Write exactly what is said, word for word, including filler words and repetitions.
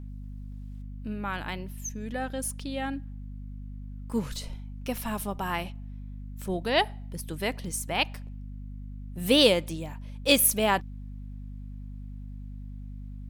Mal einen Fühler riskieren? Gut, Gefahr vorbei. Vogel, bist du wirklich weg? Wehe dir, es wär...